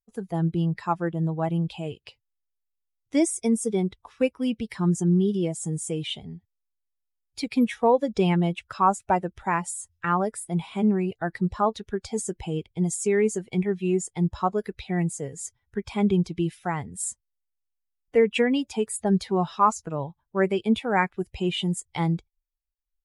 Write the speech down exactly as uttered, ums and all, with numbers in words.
both of them being covered in the wedding cake. This incident quickly becomes a media sensation. To control the damage caused by the press, Alex and Henry are compelled to participate in a series of interviews and public appearances, pretending to be friends. Their journey takes them to a hospital, where they interact with patients and